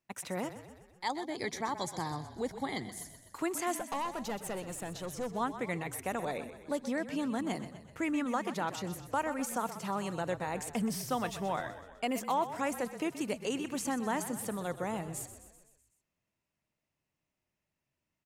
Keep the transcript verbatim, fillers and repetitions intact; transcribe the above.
Next trip? Elevate your travel style with Quince. Quince has all the jet-setting essentials you'll want for your next getaway, like European linen, premium luggage options, buttery soft Italian leather bags, and so much more. And is all priced at fifty to eighty percent less than similar brands.